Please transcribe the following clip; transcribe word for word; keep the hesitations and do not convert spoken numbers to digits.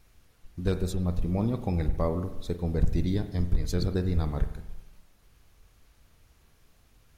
Desde su matrimonio con el Pablo se convertiría en princesa de Dinamarca.